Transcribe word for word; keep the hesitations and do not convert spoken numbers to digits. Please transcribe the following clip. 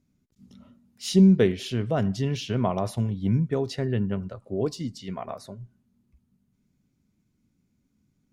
新北市万金石马拉松银标签认证的国际级马拉松。